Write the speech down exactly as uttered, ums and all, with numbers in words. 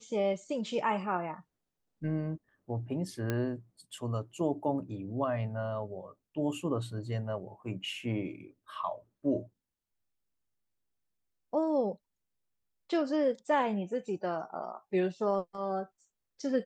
些兴趣爱好呀？嗯，我平时除了做工以外呢，我多数的时间呢，我会去跑步。哦，就是在你自己的呃，比如说，就是